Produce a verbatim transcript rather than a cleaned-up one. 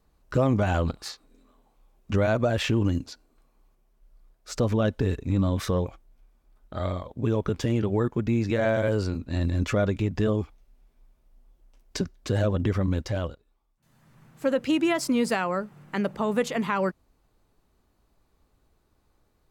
gun violence, drive-by shootings, stuff like that, you know. So uh, we'll continue to work with these guys and, and, and try to get them to, to have a different mentality. For the P B S NewsHour and the Povich and Howard